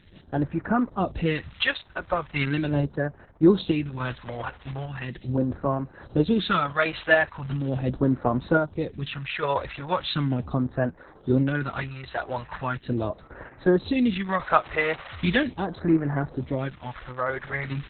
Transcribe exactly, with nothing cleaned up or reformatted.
And if you come up here, just above the Eliminator, you'll see the words Moor Moorhead Wind Farm. There's also a race there called the Moorhead Wind Farm Circuit, which I'm sure if you watch some of my content, you'll know that I use that one quite a lot. So as soon as you rock up here, you don't actually even have to drive off the road really.